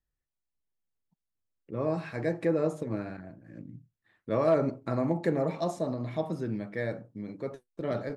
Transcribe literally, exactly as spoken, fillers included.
اللي هو حاجات كده بس ما يعني. اللي هو انا ممكن اروح اصلا انا حافظ المكان من كتر ما لعبت